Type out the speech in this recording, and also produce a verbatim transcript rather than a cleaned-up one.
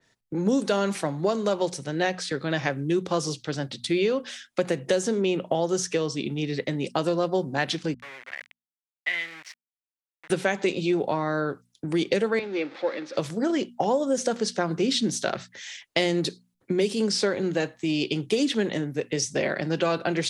moved on from one level to the next, you're going to have new puzzles presented to you, but that doesn't mean all the skills that you needed in the other level magically go away. And the fact that you are reiterating the importance of really all of this stuff is foundation stuff, and making certain that the engagement in the, is there and the dog understands